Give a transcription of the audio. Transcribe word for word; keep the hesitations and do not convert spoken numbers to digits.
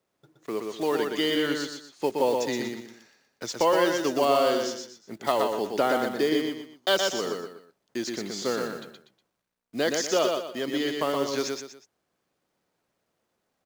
for the Florida Gators football team. As far as the wise and powerful Diamond Dave Essler is concerned. Next up, the N B A Finals just